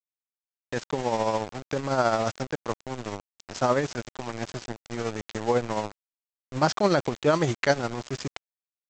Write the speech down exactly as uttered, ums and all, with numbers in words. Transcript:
es como un tema bastante profundo, ¿sabes? Es como en ese sentido de que, bueno, más con la cultura mexicana, no sé si